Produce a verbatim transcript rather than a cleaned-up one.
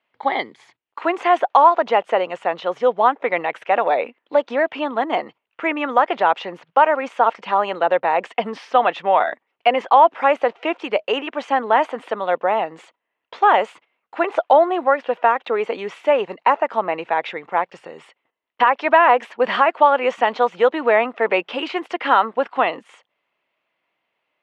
Quince. Quince has all the jet-setting essentials you'll want for your next getaway, like European linen, premium luggage options, buttery soft Italian leather bags, and so much more. And is all priced at fifty to eighty percent less than similar brands. Plus, Quince only works with factories that use safe and ethical manufacturing practices. Pack your bags with high-quality essentials you'll be wearing for vacations to come with Quince.